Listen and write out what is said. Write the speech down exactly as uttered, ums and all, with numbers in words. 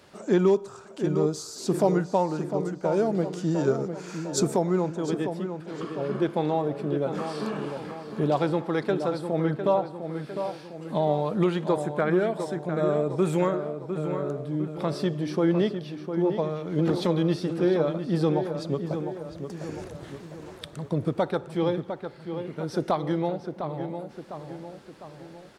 Et l'autre, qui ne se formule pas en logique non supérieure, mais qui euh, se formule en théorie des types dépendant avec une évalence. Et la raison pour laquelle ça ne se formule pas en logique d'ordre supérieur, c'est qu'on a besoin euh, du principe du choix unique pour euh, une notion d'unicité euh, isomorphisme près. Donc on ne peut pas capturer cet argument, cet argument, cet argument, cet argument.